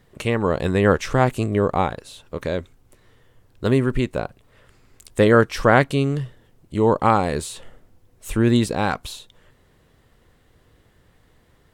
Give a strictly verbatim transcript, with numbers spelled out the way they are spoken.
camera and they are tracking your eyes, okay? Let me repeat that. They are tracking your eyes through these apps.